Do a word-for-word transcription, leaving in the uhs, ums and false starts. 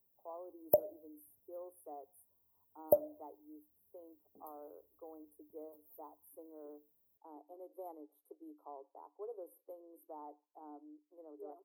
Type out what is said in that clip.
qualities or even skill sets um, that you think are going to give that singer uh, an advantage to be called back? What are those things that, um, you know, directors